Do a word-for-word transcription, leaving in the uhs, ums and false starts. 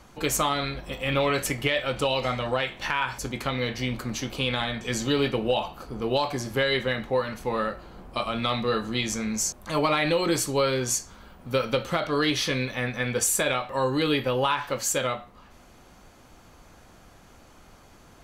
Focus on in order to get a dog on the right path to becoming a dream come true canine is really the walk. The walk is very, very important for a, a number of reasons. And what I noticed was the, the preparation and, and the setup, or really the lack of setup,